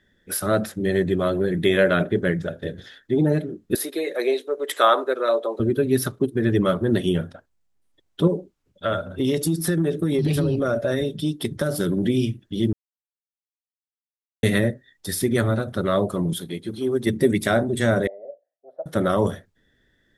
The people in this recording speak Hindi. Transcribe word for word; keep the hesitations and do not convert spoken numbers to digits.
साथ मेरे दिमाग में डेरा डाल के बैठ जाते हैं। लेकिन अगर इसी के अगेंस्ट में कुछ काम कर रहा होता हूँ कभी, तो ये सब कुछ मेरे दिमाग में नहीं आता। तो अ, ये चीज से मेरे को ये भी समझ यही में आता है कि कितना जरूरी ये है, जिससे कि हमारा तनाव कम हो सके, क्योंकि वो जितने विचार मुझे आ रहे हैं वो सब तनाव है।